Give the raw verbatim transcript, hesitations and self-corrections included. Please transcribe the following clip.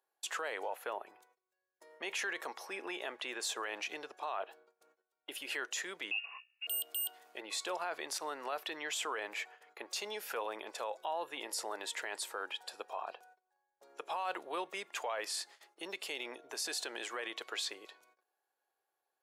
tray while filling. Make sure to completely empty the syringe into the pod. If you hear two beeps and you still have insulin left in your syringe, continue filling until all of the insulin is transferred to the pod. The pod will beep twice, indicating the system is ready to proceed.